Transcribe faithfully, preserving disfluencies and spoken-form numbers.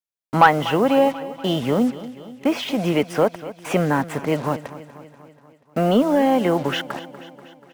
Маньчжурия, июнь тысяча девятьсот семнадцатый год. Милая Любушка,